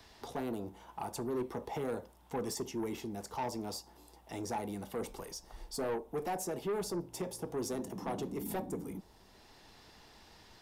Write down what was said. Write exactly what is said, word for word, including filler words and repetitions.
planning uh, to really prepare for the situation that's causing us anxiety in the first place. So with that said, here are some tips to present a project effectively.